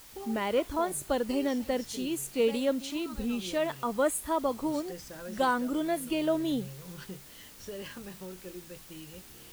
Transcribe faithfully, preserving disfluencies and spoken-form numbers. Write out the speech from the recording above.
Marathon स्पर्धेनंतरची स्टेडियमची भीषण अवस्था बघून गांगरूनच गेलो मी.